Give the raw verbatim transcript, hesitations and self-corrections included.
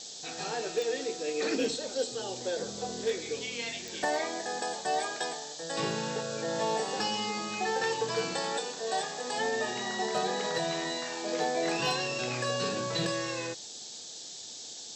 Trying to fit anything in this. This sounds better. Here we go. Key any key.